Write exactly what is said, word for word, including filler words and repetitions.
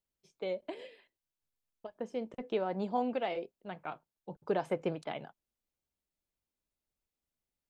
して、私の時はにほんぐらいなんか送らせてみたいな。